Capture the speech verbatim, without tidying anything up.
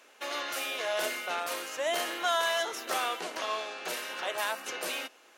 Only a thousand miles from home, I'd have to be